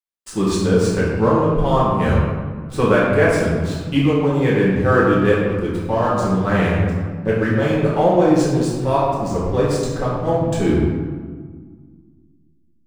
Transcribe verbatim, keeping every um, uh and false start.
Restlessness had grown upon him, so that Gesens, even when he had inherited it with its farms and land, had remained always in his thoughts as a place to come home to.